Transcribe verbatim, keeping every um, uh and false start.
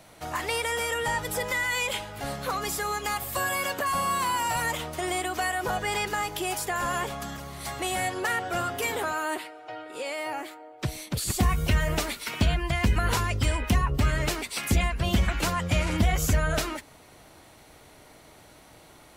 I need a little loving tonight, hold me so I'm not falling apart. A little but I'm hoping it might kickstart me and my broken heart. Yeah. Shotgun aimed at my heart, you got one. Tear me apart and there's some.